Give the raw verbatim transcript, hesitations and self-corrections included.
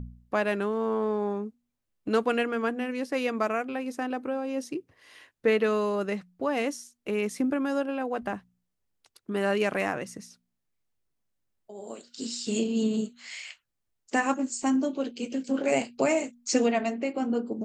para no, no ponerme más nerviosa y embarrarla quizás en la prueba y así. Pero después eh, siempre me duele la guata. Me da diarrea a veces. ¡Uy, qué heavy! Estaba pensando por qué te ocurre después. Seguramente cuando como